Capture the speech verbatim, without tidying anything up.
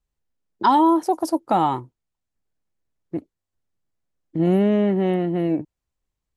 ああ、そっかそっか。ううーん、うん、うん。